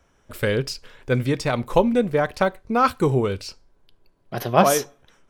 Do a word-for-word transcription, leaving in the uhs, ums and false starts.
fällt, dann wird er am kommenden Werktag nachgeholt. Warte, was? Weil,